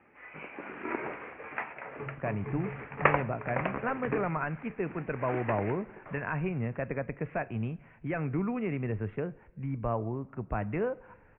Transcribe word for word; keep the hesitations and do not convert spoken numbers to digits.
Kan itu menyebabkan lama-kelamaan kita pun terbawa-bawa dan akhirnya kata-kata kesat ini yang dulunya di media sosial dibawa kepada